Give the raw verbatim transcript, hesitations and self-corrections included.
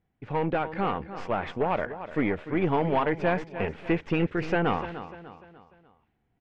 home dot com slash water for your free home water test and fifteen percent off.